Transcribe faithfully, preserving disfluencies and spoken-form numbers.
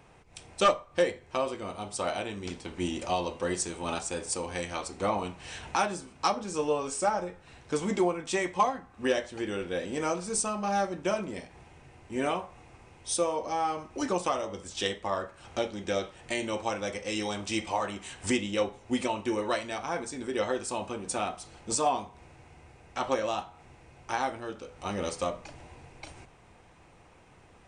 So, hey, how's it going? I'm sorry, I didn't mean to be all abrasive when I said, so hey, how's it going? I just, I was just a little excited because we're doing a Jay Park reaction video today. You know, this is something I haven't done yet, you know? So, um, we gonna start out with this Jay Park, Ugly Duck, Ain't No Party Like an A O M G Party video. We gonna do it right now. I haven't seen the video, I heard the song plenty of times. The song, I play a lot. I haven't heard the, I'm gonna stop.